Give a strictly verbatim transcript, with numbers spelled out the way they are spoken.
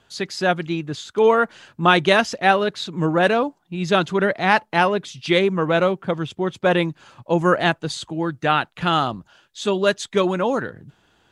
six seventy The Score. My guest, Alex Moretto. He's on Twitter at Alex J. Moretto, covers sports betting over at the score dot com. So let's go in order.